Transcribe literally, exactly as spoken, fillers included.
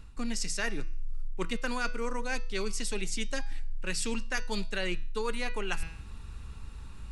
necesarios. Porque esta nueva prórroga que hoy se solicita resulta contradictoria con la